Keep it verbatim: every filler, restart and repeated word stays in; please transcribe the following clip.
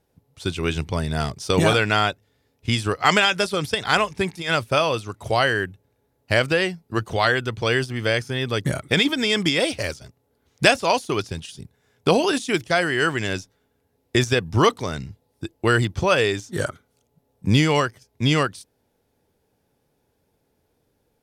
situation playing out. So yeah. whether or not he's, re- I mean, I, that's what I'm saying. I don't think the N F L is required. Have they required the players to be vaccinated? Like, yeah. and even the N B A hasn't. That's also what's interesting. The whole issue with Kyrie Irving is, is that Brooklyn, where he plays, yeah, New York, New York's